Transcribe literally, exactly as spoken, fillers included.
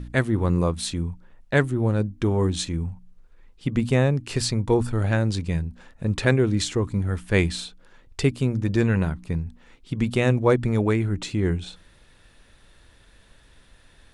Everyone loves you. Everyone adores you." He began kissing both her hands again and tenderly stroking her face. Taking the dinner napkin, he began wiping away her tears.